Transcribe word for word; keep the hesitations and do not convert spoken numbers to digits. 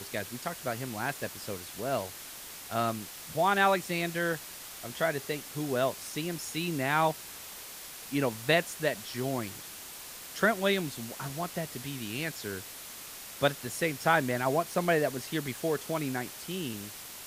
guys. We talked about him last episode as well. Um, Juan Alexander. I'm trying to think who else. C M C now. You know, vets that joined. Trent Williams, I want that to be the answer. But at the same time, man, I want somebody that was here before twenty nineteen